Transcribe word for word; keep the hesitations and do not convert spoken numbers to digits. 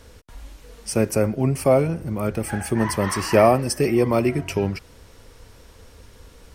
Seit seinem Unfall im Alter von fünfundzwanzig Jahren ist der ehemalige Turm